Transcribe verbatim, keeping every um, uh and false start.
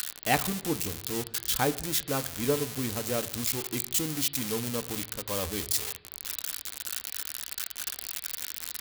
এখন পর্যন্ত সাঁত্রিশ লাখ বিরানব্বই হাজার দুশো একচল্লিশটি নমুনা পরীক্ষা করা হয়েছে।